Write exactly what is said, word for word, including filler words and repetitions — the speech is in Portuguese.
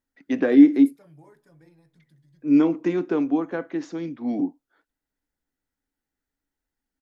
E daí... E... tambor também, né? Não tem o tambor, cara, porque eles são em duo.